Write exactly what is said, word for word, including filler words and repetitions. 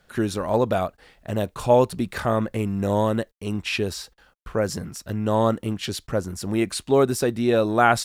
crews are all about, and a call to become a non-anxious presence, a non-anxious presence. And we explored this idea last